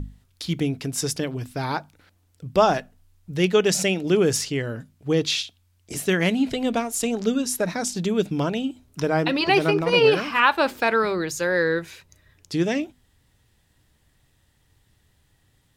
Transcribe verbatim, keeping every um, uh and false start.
keeping consistent with that. But they go to Saint Louis here, which, is there anything about Saint Louis that has to do with money that I'm I mean, I think they have a Federal Reserve. Do they?